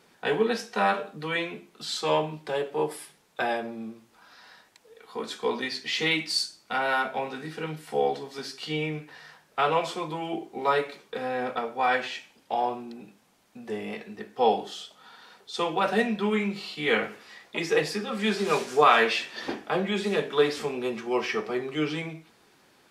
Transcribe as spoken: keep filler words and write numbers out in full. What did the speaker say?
I will start doing some type of um, how it's called this shades uh, on the different folds of the skin, and also do like uh, a wash on the the pose. So what I'm doing here is, instead of using a wash, I'm using a glaze from Games Workshop. I'm using